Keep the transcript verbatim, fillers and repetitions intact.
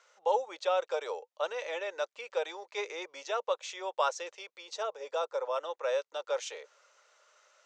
બહુ વિચાર કર્યો અને એણે નક્કી કર્યું કે એ બીજા પક્ષીઓ પાસેથી પીંછા ભેગા કરવાનો પ્રયત્ન કરશે.